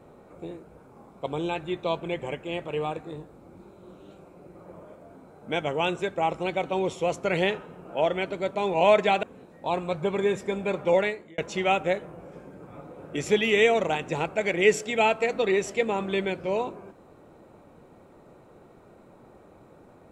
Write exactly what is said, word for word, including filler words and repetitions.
कमलनाथ जी तो अपने घर के हैं, परिवार के हैं। मैं भगवान से प्रार्थना करता हूँ वो स्वस्थ रहें, और मैं तो कहता हूँ और ज़्यादा और मध्य प्रदेश के अंदर दौड़ें, ये अच्छी बात है। इसलिए और जहाँ तक रेस की बात है तो रेस के मामले में तो